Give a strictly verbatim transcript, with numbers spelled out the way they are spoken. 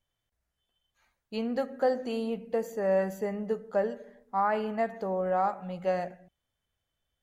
இந்துக்கள் தீயிட்ட செந்துக்கள் ஆயினர் தோழா - மிக